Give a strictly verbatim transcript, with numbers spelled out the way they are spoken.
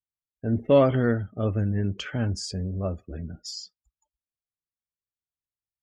and thought her of an entrancing loveliness.